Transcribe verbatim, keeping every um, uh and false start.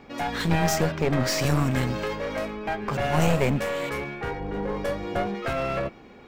Anuncios que emocionan, conmueven,